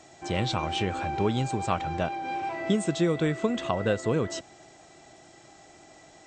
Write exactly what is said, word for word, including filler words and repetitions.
减少是很多因素造成的，因此只有对蜂巢的所有器